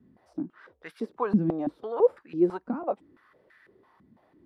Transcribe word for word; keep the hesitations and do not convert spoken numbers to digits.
То есть использование слов, языка вообще